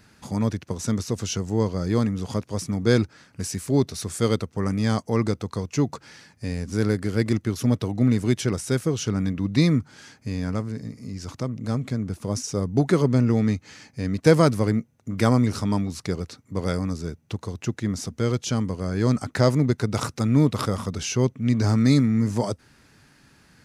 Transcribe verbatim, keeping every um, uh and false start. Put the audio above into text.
האחרונות התפרסם בסוף השבוע ראיון עם זוכת פרס נובל לספרות, הסופרת הפולניה אולגה טוקרצ'וק. זה לרגל פרסום התרגום לעברית של הספר של הנדודים, עליו היא זכתה גם כן בפרס הבוקר הבינלאומי. מטבע הדברים, גם המלחמה מוזכרת בראיון הזה. טוקרצ'וק היא מספרת שם בראיון, עקבנו בקדחתנות אחרי החדשות, נדהמים, מבועת.